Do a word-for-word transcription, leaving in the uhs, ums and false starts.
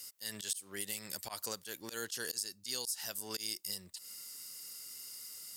in just reading apocalyptic literature is it deals heavily in